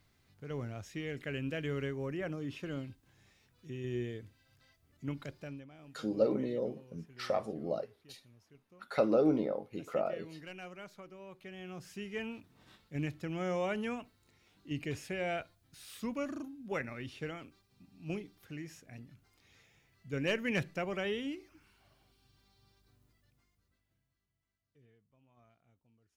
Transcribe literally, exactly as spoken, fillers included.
Pero bueno, así es el calendario gregoriano, dijeron. Eh, nunca están de más. Colonial and travel light. Colonial, he cried. Un gran abrazo a todos quienes nos siguen en este nuevo año y que sea súper bueno, dijeron. Muy feliz año. Don Erwin está por ahí.